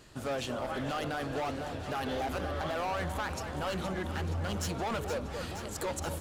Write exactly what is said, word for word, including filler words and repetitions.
version of the nine ninety-one nine eleven, and there are in fact nine hundred ninety-one of them. It's got a